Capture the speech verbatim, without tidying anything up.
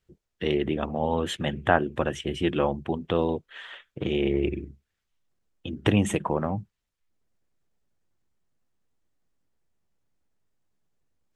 eh, digamos, mental, por así decirlo, a un punto eh, intrínseco, ¿no?